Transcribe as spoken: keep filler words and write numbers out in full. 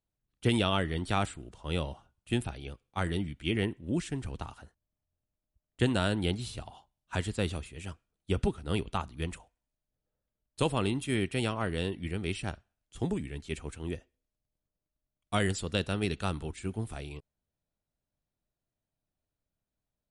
真阳二人家属朋友均反映二人与别人无深仇大恨。真男年纪小，还是在校学生，也不可能有大的冤仇。走访邻居真阳二人与人为善，从不与人结仇生怨。二人所在单位的干部职工反映，